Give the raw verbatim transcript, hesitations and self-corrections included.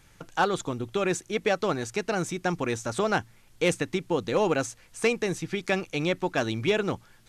a los conductores y peatones que transitan por esta zona. Este tipo de obras se intensifican en época de invierno,